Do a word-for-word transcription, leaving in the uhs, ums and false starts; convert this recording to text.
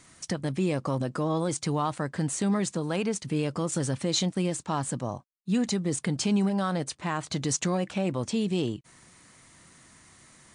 of the vehicle. The goal is to offer consumers the latest vehicles as efficiently as possible. YouTube is continuing on its path to destroy cable T V.